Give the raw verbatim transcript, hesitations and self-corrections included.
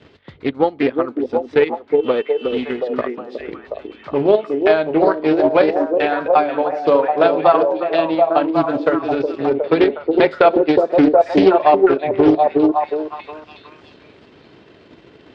It won't be one hundred percent safe, but meters crossing safe. The walls and door is in place, and I have also leveled out any uneven surfaces with putty. Next up is to seal up the booth.